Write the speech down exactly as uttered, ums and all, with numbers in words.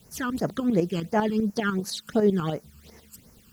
三十公里嘅 Darling Downs 區內。